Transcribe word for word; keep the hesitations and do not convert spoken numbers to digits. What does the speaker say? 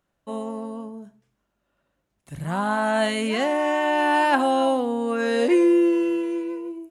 Drei